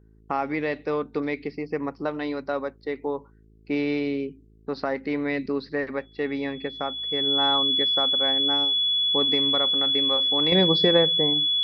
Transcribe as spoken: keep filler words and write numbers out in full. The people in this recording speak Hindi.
हावी रहते हो, तुम्हें किसी से मतलब नहीं होता बच्चे को कि सोसाइटी में दूसरे बच्चे भी हैं, उनके साथ खेलना, उनके साथ रहना। वो दिन भर अपना दिन भर फोन ही में घुसे रहते हैं।